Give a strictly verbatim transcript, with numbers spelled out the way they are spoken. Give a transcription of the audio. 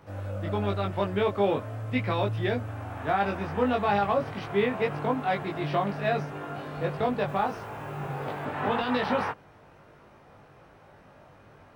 Die gucken wir uns an von Mirko Dickhaut hier. Ja, das ist wunderbar herausgespielt. Jetzt kommt eigentlich die Chance erst. Jetzt kommt der Pass. Und dann der Schuss.